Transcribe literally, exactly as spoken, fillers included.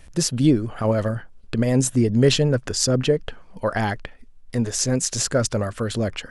This view, however, demands the admission of the subject or act in the sense discussed in our first lecture.